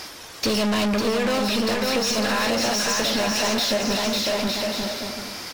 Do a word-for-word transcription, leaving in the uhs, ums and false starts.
Die Gemeinde Ohlsdorf liegt am Fluss von Ahlgasse zwischen den Kleinstädten